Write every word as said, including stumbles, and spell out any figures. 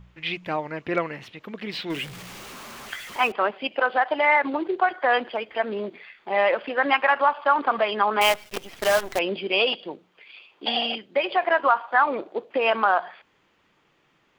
digital, né, pela Unesp. Como que ele surge? É, então, esse projeto ele é muito importante aí para mim. É, eu fiz a minha graduação também na Unesp de Franca, em Direito, e desde a graduação, o tema